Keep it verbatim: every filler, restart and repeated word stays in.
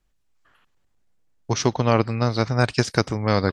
O şokun ardından zaten herkes katılmaya odaklandı.